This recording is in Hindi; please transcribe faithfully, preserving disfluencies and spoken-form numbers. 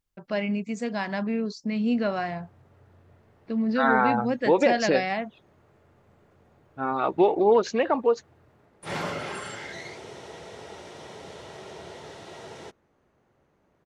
परिणीति से गाना भी उसने ही गवाया। तो मुझे वो भी हाँ बहुत वो भी अच्छा अच्छे लगा है। यार। हाँ वो वो उसने कंपोज।